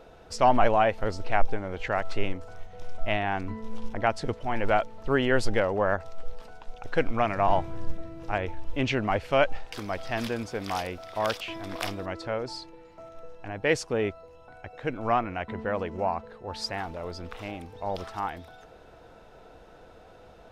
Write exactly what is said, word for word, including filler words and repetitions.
So all my life I was the captain of the track team, and I got to a point about three years ago where I couldn't run at all. I injured my foot, my tendons in my arch and under my toes, and I basically I couldn't run and I could barely walk or stand. I was in pain all the time.